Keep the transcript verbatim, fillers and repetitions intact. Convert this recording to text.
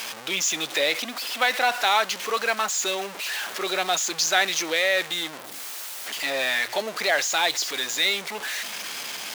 do ensino técnico, que vai tratar de programação, programação, design de web, é, como criar sites, por exemplo.